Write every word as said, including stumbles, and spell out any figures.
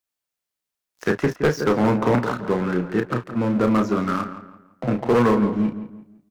Cette espèce se rencontre dans le département d'Amazonas, en Colombie,